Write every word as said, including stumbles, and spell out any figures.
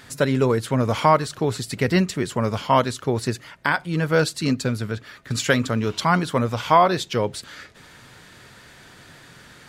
study law. It's one of the hardest courses to get into. It's one of the hardest courses at university in terms of a constraint on your time. It's one of the hardest jobs.